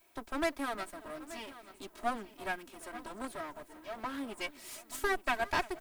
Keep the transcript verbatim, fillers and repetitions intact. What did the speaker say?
또 봄에 태어나서 그런지 이 봄이라는 계절을 너무 좋아하거든요. 막 이제 추웠다가 따뜻